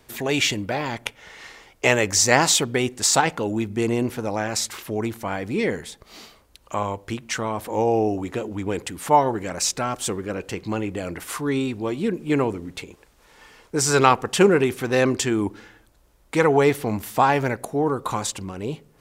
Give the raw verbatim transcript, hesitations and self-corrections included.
inflation back and exacerbate the cycle we've been in for the last forty-five years. Uh, peak trough, oh, we got we went too far, we got to stop, so we got to take money down to free. Well, you you know the routine. This is an opportunity for them to get away from five and a quarter cost of money